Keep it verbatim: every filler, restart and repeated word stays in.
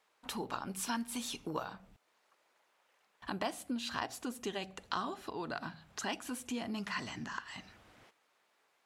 Oktober um zwanzig Uhr. Am besten schreibst du es direkt auf oder trägst es dir in den Kalender ein.